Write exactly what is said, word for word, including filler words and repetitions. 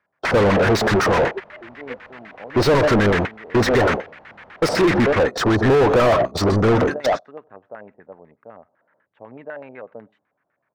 fell under his control. This afternoon is again a sleepy place with more gardens than buildings. 압도적 다수당이 되다 보니까 정의당에게 어떤